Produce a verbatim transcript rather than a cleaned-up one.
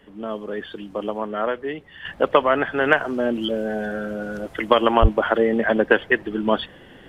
نائب رئيس البرلمان العربي. طبعا نحن نعمل في البرلمان البحريني على تفعيل الدبلوماسية